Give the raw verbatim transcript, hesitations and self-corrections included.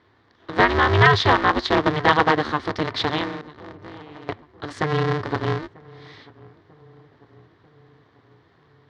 ואני מאמינה שהמוות שלו במידה רבה דחף אותי לקשרים מאוד הרסניים עם גברים.